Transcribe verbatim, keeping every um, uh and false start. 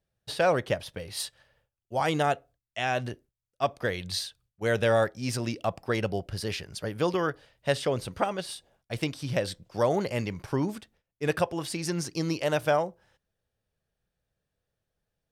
salary cap space. Why not add upgrades where there are easily upgradable positions, right? Vildor has shown some promise. I think he has grown and improved in a couple of seasons in the N F L.